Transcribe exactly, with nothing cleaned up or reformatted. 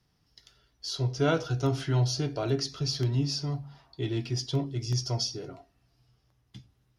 Son théâtre est influencé par l'expressionnisme et les questions existentielles.